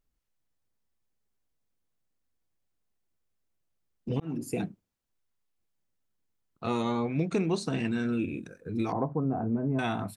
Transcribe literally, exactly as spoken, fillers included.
مهندس يعني. آه ممكن، بص يعني أنا اللي أعرفه إن ألمانيا